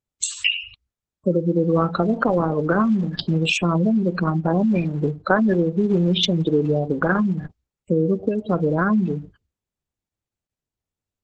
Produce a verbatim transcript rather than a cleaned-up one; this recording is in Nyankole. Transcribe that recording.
Orubiiri rwa Kabaka wa Buganda nirusangwa omuri Kampala Mendo kandi ruri haihi n'eishengero rya Buganda eririkwetwa Bulange.